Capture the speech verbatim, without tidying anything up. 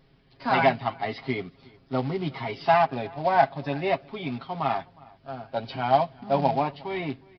ในการทำไอศครีมเราไม่มีใครทราบเลยเพราะว่าเขาจะเรียกผู้หญิงเข้ามาตอนเช้าเราบอกว่าช่วย